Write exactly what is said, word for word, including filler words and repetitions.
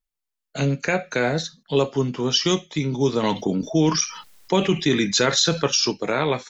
En cap cas, la puntuació obtinguda en el concurs pot utilitzar-se per superar la